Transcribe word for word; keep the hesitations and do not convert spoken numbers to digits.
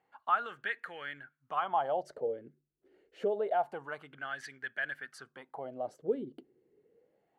I love Bitcoin, buy my altcoin. Shortly after recognizing the benefits of Bitcoin last week,